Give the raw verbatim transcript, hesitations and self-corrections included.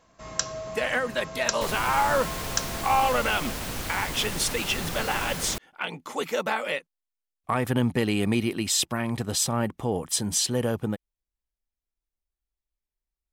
There the devils are! All of them! Action stations, my lads, and quick about it! Ivan and Billy immediately sprang to the side ports and slid open the